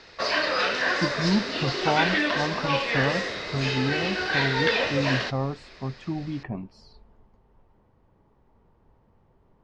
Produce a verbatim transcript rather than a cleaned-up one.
The group performs one concert per year for which they rehearse for two weekends.